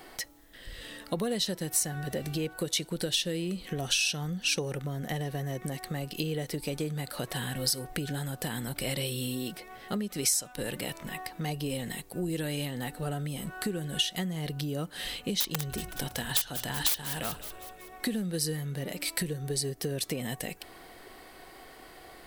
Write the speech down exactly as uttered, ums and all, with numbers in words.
A balesetet szenvedett gépkocsik utasai lassan, sorban elevenednek meg életük egy-egy meghatározó pillanatának erejéig, amit visszapörgetnek, megélnek, újraélnek valamilyen különös energia és indítatás hatására. Különböző emberek, különböző történetek.